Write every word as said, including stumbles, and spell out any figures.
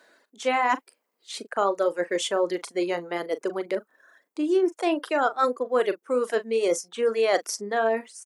"Jack," she called over her shoulder to the young man at the window, "do you think your uncle would approve of me as Juliet's nurse?"